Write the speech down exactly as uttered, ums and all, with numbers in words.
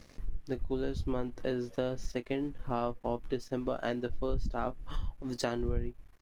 The coolest month is the second half of December and the first half of January.